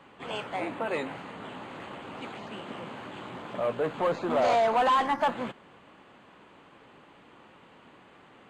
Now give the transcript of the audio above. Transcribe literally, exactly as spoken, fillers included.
Later. Hindi pa rin. sixty. Uh, by four sila. Hindi, wala na sa